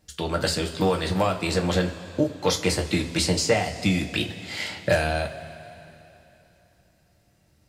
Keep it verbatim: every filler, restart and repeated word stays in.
Mä tässä just luon, niin se vaatii semmoisen ukkoskesätyyppisen säätyypin. Ää,